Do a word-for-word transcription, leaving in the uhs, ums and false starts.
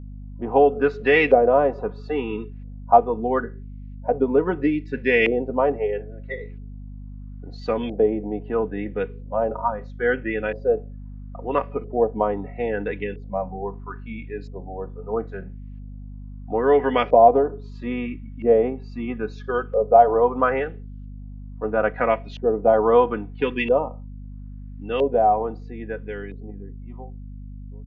Behold, this day thine eyes have seen how the Lord had delivered thee today into mine hand in the cave. And some bade me kill thee, but mine eye spared thee, and I said, I will not put forth mine hand against my Lord, for he is the Lord's anointed. Moreover, my father, see, yea, see the skirt of thy robe in my hand, for that I cut off the skirt of thy robe and killed thee not. Know thou and see that there is neither evil